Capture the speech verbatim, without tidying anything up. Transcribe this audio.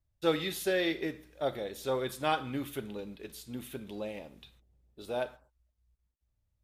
So you say it, okay, so it's not Newfoundland, it's Newfoundland. Is that